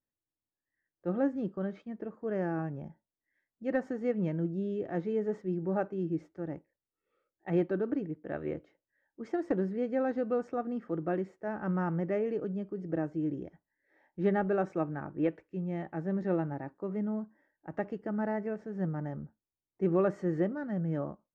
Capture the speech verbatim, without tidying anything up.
Tohle zní konečně trochu reálně. Děda se zjevně nudí a žije ze svých bohatých historek. A je to dobrý vypravěč. Už jsem se dozvěděla, že byl slavný fotbalista a má medaili od někud z Brazílie. Žena byla slavná vědkyně a zemřela na rakovinu a taky kamarádil se Zemanem. Ty vole, se Zemanem, jo?